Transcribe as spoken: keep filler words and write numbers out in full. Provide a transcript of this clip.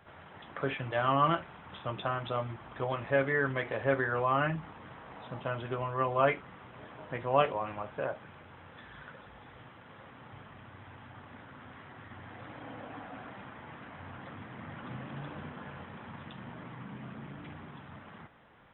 pushing down on it. Sometimes I'm going heavier and make a heavier line. Sometimes I'm going real light, make a light line like that.